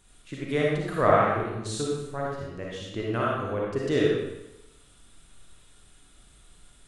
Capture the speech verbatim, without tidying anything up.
She began to cry and was so frightened that she did not know what to do.